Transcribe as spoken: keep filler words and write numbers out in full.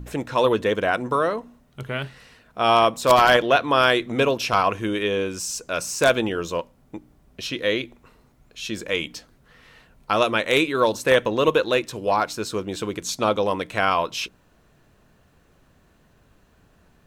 in Color with David Attenborough. Okay. Uh, so I let my middle child, who is uh, seven years old, is she eight? She's eight. I let my eight-year-old stay up a little bit late to watch this with me so we could snuggle on the couch.